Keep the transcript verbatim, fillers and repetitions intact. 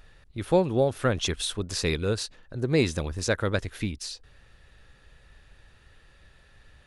He formed warm friendships with the sailors and amazed them with his acrobatic feats.